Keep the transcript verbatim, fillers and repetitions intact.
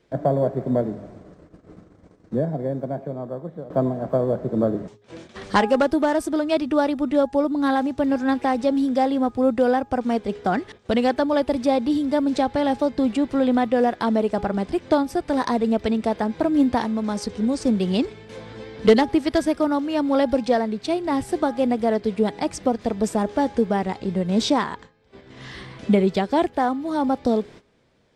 evaluasi kembali. Ya, harga internasional bagus akan mengevaluasi kembali. Harga batu bara sebelumnya di dua ribu dua puluh mengalami penurunan tajam hingga lima puluh dolar per metrik ton. Peningkatan mulai terjadi hingga mencapai level tujuh puluh lima dolar Amerika per metrik ton setelah adanya peningkatan permintaan memasuki musim dingin dan aktivitas ekonomi yang mulai berjalan di China sebagai negara tujuan ekspor terbesar batu bara Indonesia. Dari Jakarta, Muhammad Tol